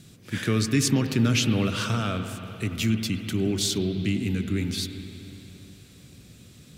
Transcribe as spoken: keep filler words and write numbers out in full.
Because this multinational have a duty to also be in agreement.